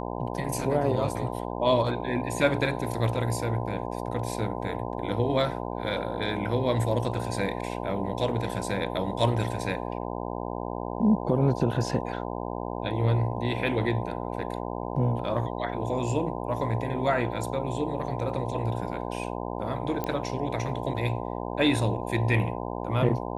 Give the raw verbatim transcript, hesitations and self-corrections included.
200 سنة واعي هو اصلا. أصلا. اه ال- ال- السبب التالت افتكرت لك، السبب التالت افتكرت السبب التالت اللي هو آه، اللي هو مفارقة الخسائر او مقاربة الخسائر او مقارنة الخسائر. مقارنة الخسائر. ايوه دي حلوة جدا على فكرة. مم. رقم واحد وقوع الظلم، رقم اتنين الوعي بأسباب الظلم، رقم ثلاثة مقارنة الخسائر. تمام، دول الثلاث شروط عشان تقوم ايه، أي ثورة في الدنيا. حلو. تمام.